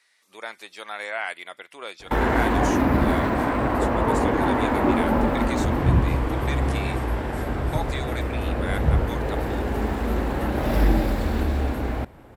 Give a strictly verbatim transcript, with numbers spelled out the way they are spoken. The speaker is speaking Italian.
durante il giornale radio, in apertura del giornale radio, sulla, sulla questione della via Caminante. Perché sorprendente? Perché poche ore prima a Porta